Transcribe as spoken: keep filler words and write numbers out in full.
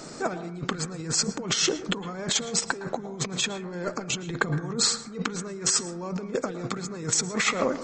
Али не признается Польшей. Другая частка, якую узначальвае Анжеліка Борыс, не признается уладами, але признается Варшавой.